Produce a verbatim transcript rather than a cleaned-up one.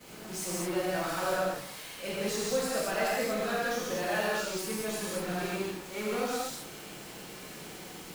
y seguridad del trabajador. El presupuesto para este contrato superará los seiscientos cincuenta mil euros